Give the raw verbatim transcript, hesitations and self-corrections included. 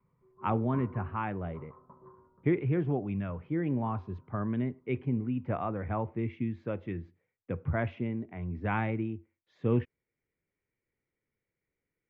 I wanted to highlight it. Here, here's what we know. Hearing loss is permanent. It can lead to other health issues such as depression, anxiety, social